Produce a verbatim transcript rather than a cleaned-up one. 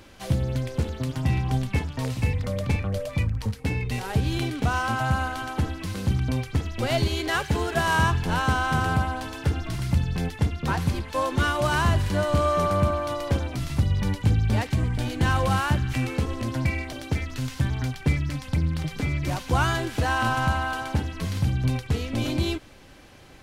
Naimba kweli na furaha pasipo mawazo ya chuki na watu. Ya kwanza